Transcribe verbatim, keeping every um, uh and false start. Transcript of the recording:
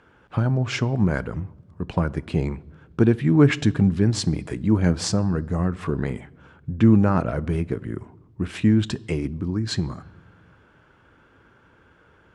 "I am sure, madam," replied the king, "but if you wish to convince me that you have some regard for me, do not, I beg of you, refuse to aid Bellissima."